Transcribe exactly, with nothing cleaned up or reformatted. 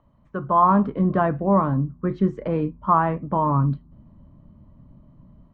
the bond in diboron, which is a pi bond.